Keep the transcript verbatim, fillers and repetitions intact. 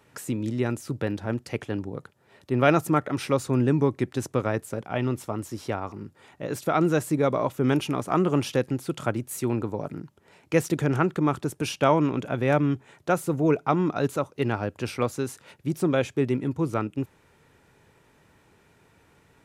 Ximilian zu Bentheim-Tecklenburg. Den Weihnachtsmarkt am Schloss Hohenlimburg gibt es bereits seit einundzwanzig Jahren. Er ist für Ansässige, aber auch für Menschen aus anderen Städten zur Tradition geworden. Gäste können Handgemachtes bestaunen und erwerben, das sowohl am als auch innerhalb des Schlosses, wie zum Beispiel dem imposanten